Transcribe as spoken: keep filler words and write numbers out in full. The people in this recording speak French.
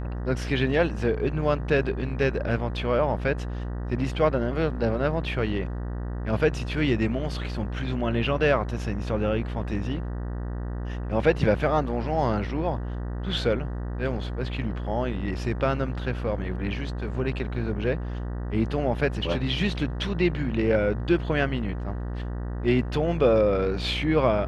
Donc ce qui est génial, The Unwanted Undead Adventurer, en fait, c'est l'histoire d'un av- d'un aventurier. Et en fait, si tu veux, il y a des monstres qui sont plus ou moins légendaires. Tu sais, c'est une histoire d'heroic fantasy. Et en fait, il va faire un donjon un jour, tout seul. Tu sais, on sait pas ce qu'il lui prend. Il... C'est pas un homme très fort, mais il voulait juste voler quelques objets. Et il tombe, en fait, je te Ouais. dis juste le tout début, les euh, deux premières minutes, hein. Et il tombe euh, sur euh,